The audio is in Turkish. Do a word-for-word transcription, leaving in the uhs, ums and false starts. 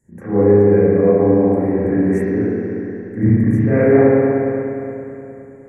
tuvalette lavabo ile birleştirip büyük bir yer yaptım.